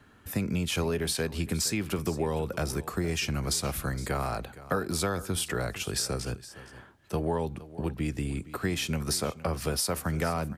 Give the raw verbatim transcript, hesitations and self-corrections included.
I think Nietzsche later said he conceived of the world as the creation of a suffering God. Or Zarathustra actually says it. The world would be the creation of, the su of a suffering God